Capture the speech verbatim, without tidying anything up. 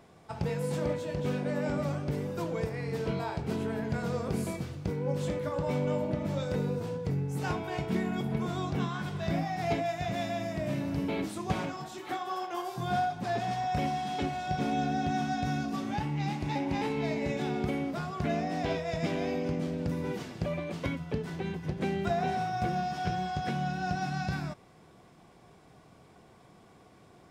I bet you're changing the way you like the dress. Won't you come on over? Stop making a fool out of me. So why don't you come on over, babe?